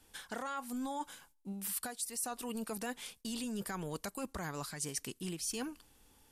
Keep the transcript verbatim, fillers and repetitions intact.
равно в качестве сотрудников, да, или никому. Вот такое правило хозяйское. Или всем,